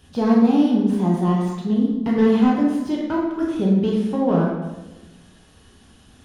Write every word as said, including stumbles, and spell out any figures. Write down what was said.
John Ames has asked me, and I haven't stood up with him before.